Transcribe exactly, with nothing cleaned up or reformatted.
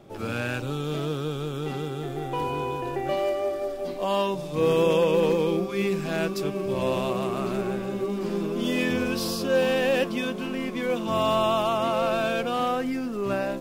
Better, although we had to part, you said you'd leave your heart. Oh, you left.